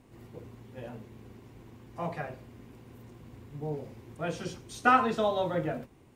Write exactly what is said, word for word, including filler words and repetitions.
Yeah. Okay. Well, let's just start this all over again.